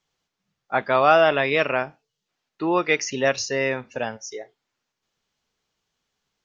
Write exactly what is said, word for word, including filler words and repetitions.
Acabada la guerra, tuvo que exiliarse en Francia.